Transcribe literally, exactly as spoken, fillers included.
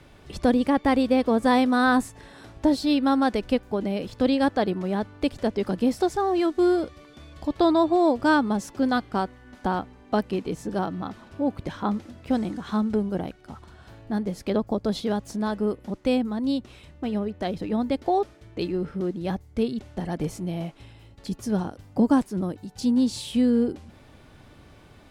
一人語りでございます。私今まで結構ね一人語りもやってきたというか、ゲストさんを呼ぶことの方がまあ少なかったわけですが、まあ、多くて半去年が半分ぐらいかなんですけど、今年はつなぐをテーマに、まあ、呼びたい人呼んでこうっていう風にやっていったらですね、実はごがつのいち、に週